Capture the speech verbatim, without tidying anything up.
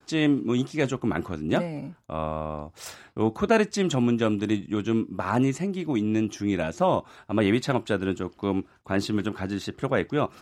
찜 뭐 인기가 조금 많거든요. 네. 어, 요 코다리찜 전문점들이 요즘 많이 생기고 있는 중이라서 아마 예비 창업자들은 조금 관심을 좀 가지실 필요가 있고요.